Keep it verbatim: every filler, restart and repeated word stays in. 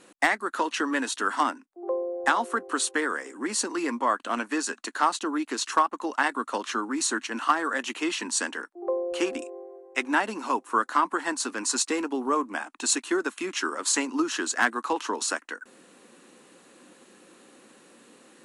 Agriculture Minister Hun Alfred Prospere recently embarked on a visit to Costa Rica's Tropical Agriculture Research and Higher Education Center, CATI, igniting hope for a comprehensive and sustainable roadmap to secure the future of Saint Lucia's agricultural sector.